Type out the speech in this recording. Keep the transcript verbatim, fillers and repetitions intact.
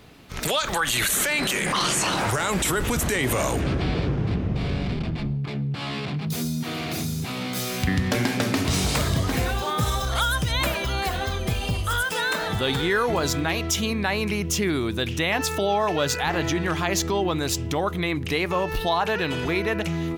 What were you thinking? Awesome. Round Trip with Davo. The year was nineteen ninety-two. The dance floor was at a junior high school when this dork named Davo plotted and waited